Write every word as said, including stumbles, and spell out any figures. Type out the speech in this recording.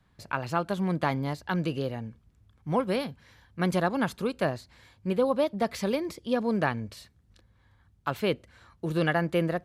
A les altes muntanyes em digueren: «Molt bé, menjarà bones truites, n'hi deu haver d'excel·lents i abundants». El fet us donarà a entendre